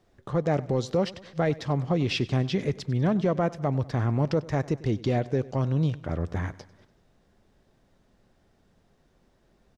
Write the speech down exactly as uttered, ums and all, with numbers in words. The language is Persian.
در بازداشت و اتهام‌های شکنجه اطمینان یابد و متهمان را تحت پیگرد قانونی قرار دهد.